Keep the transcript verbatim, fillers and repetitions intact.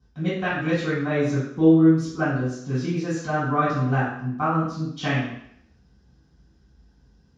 Amid that glittering maze of ballroom splendors, does Jesus stand right and left, in balance and chain?